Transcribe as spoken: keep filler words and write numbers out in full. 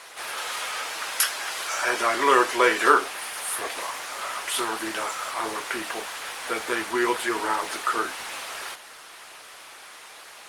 And I learned later from observing other people that they wheeled you around the curtain.